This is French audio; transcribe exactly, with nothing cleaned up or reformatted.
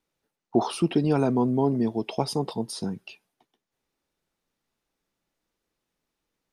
Pour soutenir l'amendement numéro trois cent trente-cinq.